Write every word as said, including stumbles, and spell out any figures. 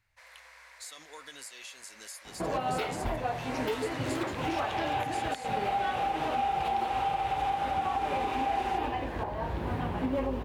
Some organizations in this list have specific